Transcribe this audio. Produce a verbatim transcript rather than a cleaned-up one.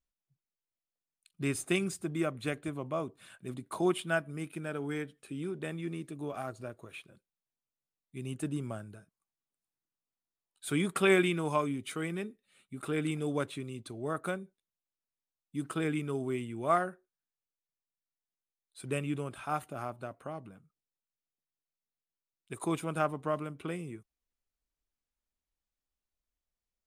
There's things to be objective about. If the coach not making that aware to you, then you need to go ask that question. You need to demand that. So you clearly know how you're training. You clearly know what you need to work on. You clearly know where you are. So then you don't have to have that problem. The coach won't have a problem playing you.